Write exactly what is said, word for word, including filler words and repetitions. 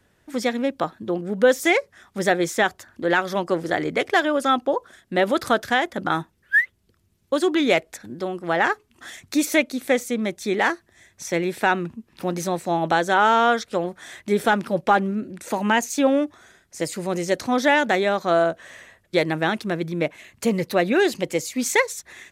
vous n'y arrivez pas. Donc, vous bossez, vous avez certes de l'argent que vous allez déclarer aux impôts, mais votre retraite, ben, aux oubliettes. Donc, voilà. Qui c'est qui fait ces métiers-là ? C'est les femmes qui ont des enfants en bas âge, qui ont des femmes qui n'ont pas de formation. C'est souvent des étrangères. D'ailleurs, euh, il y en avait un qui m'avait dit « Mais t'es nettoyeuse, mais t'es Suissesse ».